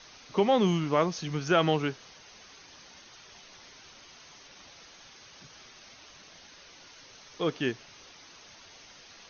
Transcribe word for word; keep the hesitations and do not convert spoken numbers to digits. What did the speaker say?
Commande ou par exemple si je me faisais à manger? Ok.